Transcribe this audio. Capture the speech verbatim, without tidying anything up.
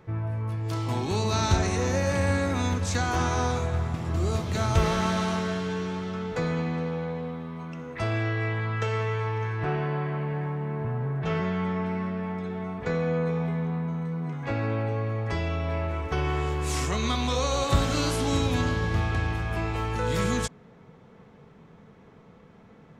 Oh, I am a child of God. From my mother's womb, you